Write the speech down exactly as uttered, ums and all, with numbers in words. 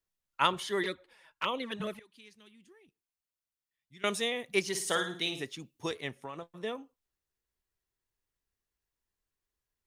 I'm sure your, I don't even know if your kids know you drink. You know what I'm saying? It's just certain things that you put in front of them